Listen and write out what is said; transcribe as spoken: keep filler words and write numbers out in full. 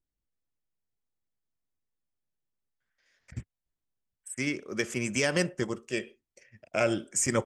Sí, definitivamente, porque al, si nos